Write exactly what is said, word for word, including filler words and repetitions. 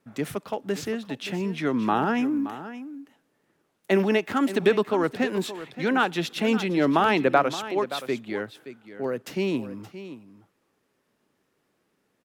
difficult this is to change your mind? And when it comes to biblical repentance, you're not just changing your mind about a sports figure or a team.